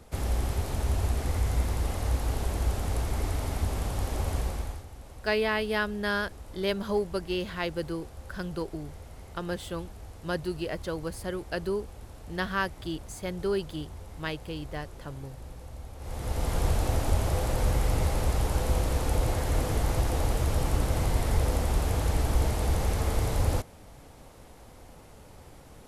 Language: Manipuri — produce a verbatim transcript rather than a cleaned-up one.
ꯀꯌꯥ ꯌꯥꯝꯅ ꯂꯦꯝꯍꯧꯕꯒꯦ ꯍꯥꯏꯕꯗꯨ ꯈꯪꯗꯣꯛꯎ ꯑꯃꯁꯨꯡ ꯃꯗꯨꯒꯤ ꯑꯆꯧꯕ ꯁꯔꯨꯛ ꯑꯗꯨ ꯅꯍꯥꯛꯀꯤ ꯁꯦꯟꯗꯣꯏꯒꯤ ꯃꯥꯏꯀꯩꯗ ꯊꯝꯃꯨ꯫